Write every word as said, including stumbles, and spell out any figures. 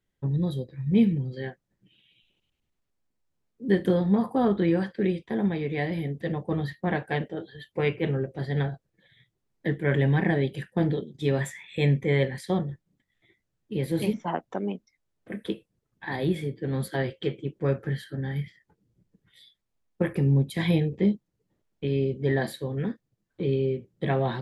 somos nosotros mismos. O sea, de todos modos, cuando tú llevas turista, la mayoría de gente no conoce para acá, entonces puede que no le pase nada. El problema radica es cuando llevas gente de la zona. Y eso sí, Exactamente. porque ahí sí tú no sabes qué tipo de persona es. Porque mucha gente eh, de la zona eh, trabaja